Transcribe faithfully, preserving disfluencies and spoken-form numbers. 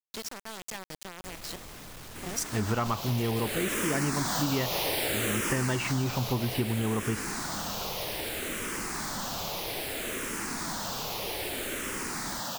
w ramach Unii Europejskiej, a niewątpliwie tę najsilniejszą pozycję w Unii Europejskiej.